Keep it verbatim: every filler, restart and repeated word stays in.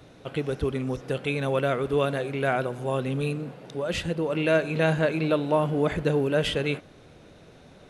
عاقبة للمتقين ولا عدوان إلا على الظالمين، وأشهد أن لا إله إلا الله وحده لا شريك له